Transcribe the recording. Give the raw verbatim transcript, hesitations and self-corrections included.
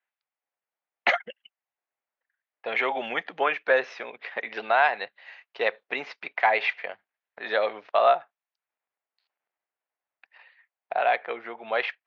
Tem um jogo muito bom de P S um de Narnia, que é Príncipe Caspian. Já ouviu falar? Caraca, é o jogo mais